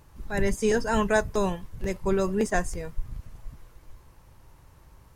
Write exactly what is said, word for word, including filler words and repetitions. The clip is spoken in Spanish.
parecidos a un ratón, de color grisáceo.